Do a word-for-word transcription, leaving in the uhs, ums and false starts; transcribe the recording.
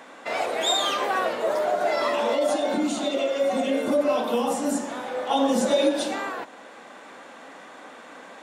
I also appreciate it if we didn't put our glasses on the stage.